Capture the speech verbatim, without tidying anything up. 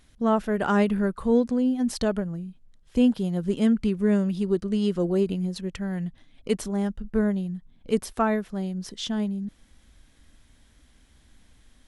Lawford eyed her coldly and stubbornly, thinking of the empty room he would leave awaiting his return, its lamp burning, its fire flames shining.